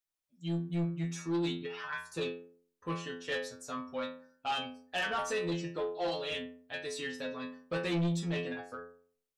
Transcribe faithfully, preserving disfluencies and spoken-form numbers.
you you you truly have to push your chips at some point. Um, and I'm not saying they should go all in at this year's deadline, but they need to make an effort.